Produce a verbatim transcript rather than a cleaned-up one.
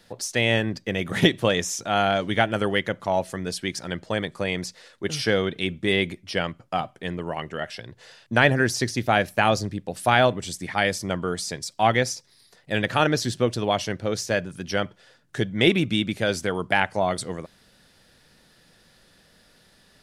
stand in a great place. Uh, we got another wake-up call from this week's unemployment claims, which showed a big jump up in the wrong direction. nine hundred sixty-five thousand people filed, which is the highest number since August. And an economist who spoke to the Washington Post said that the jump could maybe be because there were backlogs over the